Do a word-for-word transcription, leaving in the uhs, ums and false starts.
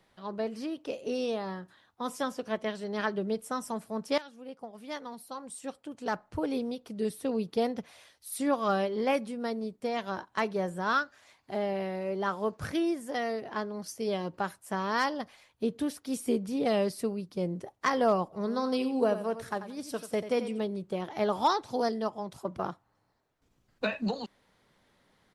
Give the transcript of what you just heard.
en Belgique et euh, ancien secrétaire général de Médecins sans frontières. Je voulais qu'on revienne ensemble sur toute la polémique de ce week-end sur euh, l'aide humanitaire à Gaza, euh, la reprise euh, annoncée euh, par Tsahal et tout ce qui s'est dit euh, ce week-end. Alors, on en est où à votre avis sur cette aide humanitaire? Elle rentre ou elle ne rentre pas? Ouais, bon.